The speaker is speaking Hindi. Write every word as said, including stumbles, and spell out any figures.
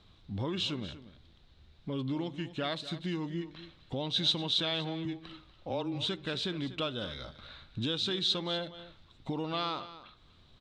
भविष्य में मजदूरों की क्या स्थिति होगी, कौन सी समस्याएं होंगी और उनसे कैसे निपटा जाएगा। जैसे इस समय कोरोना